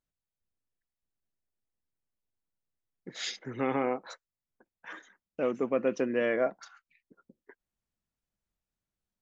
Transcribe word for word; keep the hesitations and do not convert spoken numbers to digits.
हाँ, तब तो पता चल जाएगा।